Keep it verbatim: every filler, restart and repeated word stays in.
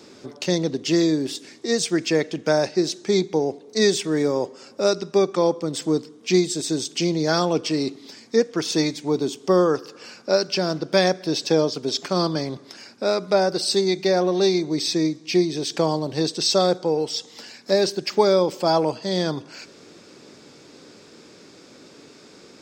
King of the Jews, is rejected by his people, Israel. Uh, the book opens with Jesus' genealogy. It proceeds with his birth. Uh, John the Baptist tells of his coming. Uh, by the Sea of Galilee, we see Jesus calling his disciples as the twelve follow him.